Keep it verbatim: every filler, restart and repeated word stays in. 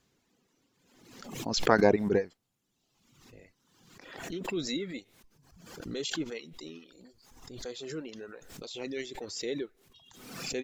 Vamos pagar em breve. É. Inclusive, mês que vem tem, tem festa junina, né? Nossas reuniões de conselho